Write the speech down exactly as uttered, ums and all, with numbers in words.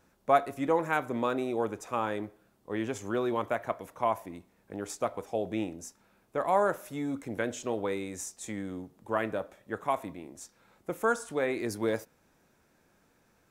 But if you don't have the money or the time, or you just really want that cup of coffee and you're stuck with whole beans, there are a few conventional ways to grind up your coffee beans. The first way is with